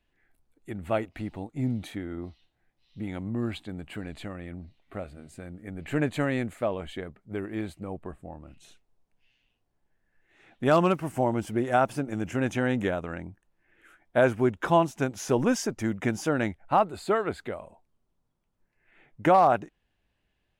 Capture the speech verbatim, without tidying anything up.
invite people into being immersed in the Trinitarian presence. And in the Trinitarian fellowship, there is no performance. The element of performance would be absent in the Trinitarian gathering, as would constant solicitude concerning how'd the service go. God